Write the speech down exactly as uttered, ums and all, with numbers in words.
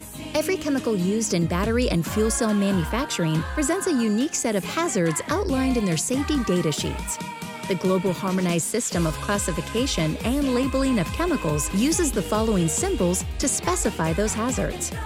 Every chemical used in battery and fuel cell manufacturing presents a unique set of hazards outlined in their safety data sheets. The Global Harmonized System of Classification and Labeling of Chemicals uses the following symbols to specify those hazards.